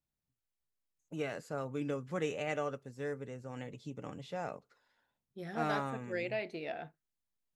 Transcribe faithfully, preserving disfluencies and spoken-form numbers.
Yeah, so we know before they add all the preservatives on there to keep it on the shelf. Yeah, that's a great Um, idea.